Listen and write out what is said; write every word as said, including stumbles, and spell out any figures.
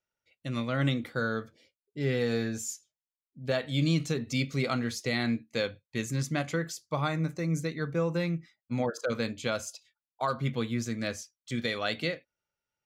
in the learning curve is that you need to deeply understand the business metrics behind the things that you're building, more so than just, are people using this? Do they like it?